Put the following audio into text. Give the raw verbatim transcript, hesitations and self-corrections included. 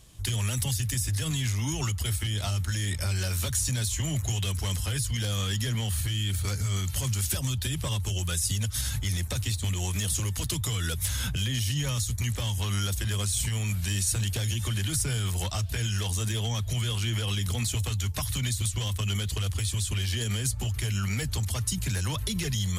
En l'intensité ces derniers jours, le préfet a appelé à la vaccination au cours d'un point presse où il a également fait euh, preuve de fermeté par rapport aux bassines. Il n'est pas question de revenir sur le protocole. Les J A soutenus par la Fédération des syndicats agricoles des Deux-Sèvres appellent leurs adhérents à converger vers les grandes surfaces de Parthenay ce soir afin de mettre la pression sur les G M S pour qu'elles mettent en pratique la loi Egalim.